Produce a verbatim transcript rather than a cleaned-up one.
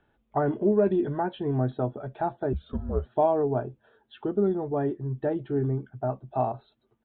I am already imagining myself at a cafe somewhere far away, scribbling away and daydreaming about the past.